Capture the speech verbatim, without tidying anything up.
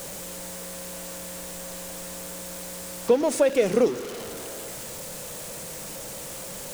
¿Cómo fue que Ruth